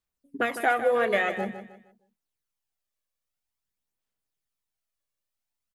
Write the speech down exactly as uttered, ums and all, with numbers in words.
Mas dá uma olhada.